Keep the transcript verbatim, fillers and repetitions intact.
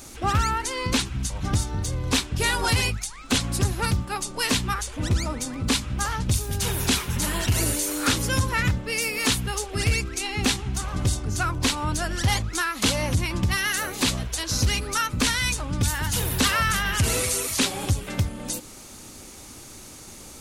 Can't wait to hook up with my crew. I'm so happy it's the weekend, 'cause I'm gonna let my hair hang down and shake my thing around.